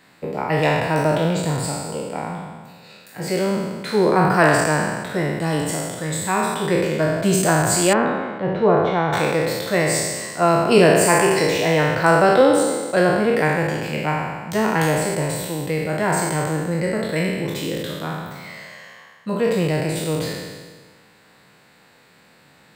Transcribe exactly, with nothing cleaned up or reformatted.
아기가 발바닥이 stanza Aseron tu ankalastan tkun daitsa tkun tavs tu getiba distantsia და თუ არ ჩაახერგებთ თქვენს პირად საკითხებში აი ამ ქალბატონს ყველაფერი კარგად იქნება და აი ასე დასრულდება და ასე დაგვირგვინდება თქვენი ურთიერთობა. მოკლედ მინდა გისურვოთ